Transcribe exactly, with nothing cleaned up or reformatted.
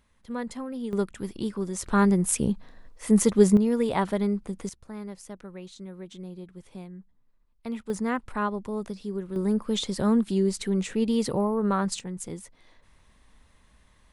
To Montoni he looked with equal despondency, since it was nearly evident that this plan of separation originated with him, and it was not probable that he would relinquish his own views to entreaties or remonstrances